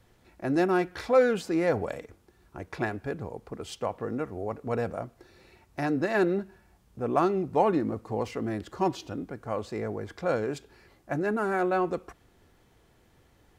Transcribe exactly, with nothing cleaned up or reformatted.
And then I close the airway. I clamp it or put a stopper in it or whatever. And then the lung volume, of course, remains constant because the airway is closed. And then I allow the